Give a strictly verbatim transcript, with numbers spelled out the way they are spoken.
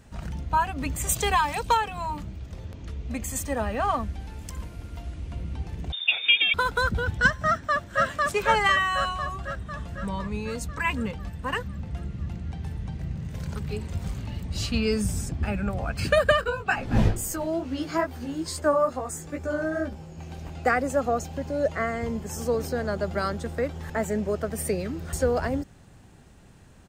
पारो big sister आयो पारो big sister आयो Say hello. Mommy is pregnant. Para? Okay. She is, I don't know what. Bye bye. So we have reached the hospital. That is a hospital and this is also another branch of it, as in both are the same. So I'm